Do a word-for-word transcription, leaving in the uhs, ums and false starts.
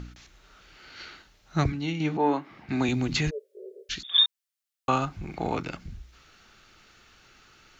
А мне его, моему деду, шестьдесят два года.